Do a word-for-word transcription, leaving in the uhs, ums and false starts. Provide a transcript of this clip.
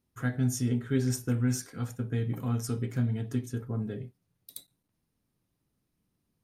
Pregnancy increases the risk of the baby also becoming addicted one day.